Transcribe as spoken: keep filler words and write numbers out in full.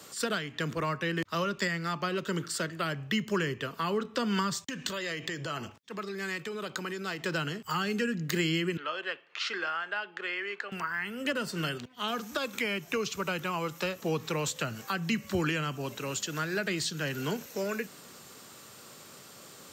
Mixed item പൊറോട്ടയിൽ അതുപോലെ തേങ്ങാപ്പാലൊക്കെ mix ആയിട്ട് അടിപൊളി ഐറ്റം. അവിടുത്തെ മസ്റ്റ് ട്രൈ ആയിട്ട് ഇതാണ്. ഇഷ്ടപ്പെടുന്നത് ഞാൻ ഏറ്റവും റെക്കമെൻഡ് ചെയ്യുന്ന ഐറ്റം ഇതാണ്. അതിന്റെ ഒരു ഗ്രേവി ഉണ്ടല്ലോ, ഒരു രക്ഷയില്ല. അതിന്റെ ആ ഗ്രേവി ഒക്കെ ഭയങ്കര രസമുണ്ടായിരുന്നു. അവിടുത്തെ ഏറ്റവും ഇഷ്ടപ്പെട്ട ഐറ്റം അവിടുത്തെ പോത്ത് റോസ്റ്റ് ആണ്. അടിപൊളിയാണ് ആ പോത്ത് റോസ്റ്റ്, നല്ല ടേസ്റ്റ് ഉണ്ടായിരുന്നു. ക്വാണ്ടിറ്റി